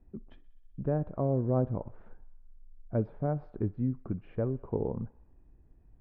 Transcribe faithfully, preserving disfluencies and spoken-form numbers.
That are right off, as fast as you could shell corn.